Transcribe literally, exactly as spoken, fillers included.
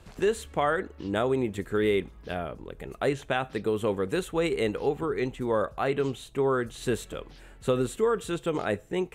This part, now we need to create uh, like an ice path that goes over this way and over into our item storage system. So the storage system, I think